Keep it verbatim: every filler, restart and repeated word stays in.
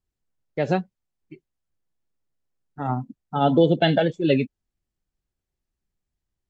कैसा? हाँ हाँ, दो सौ पैंतालीस की लगी।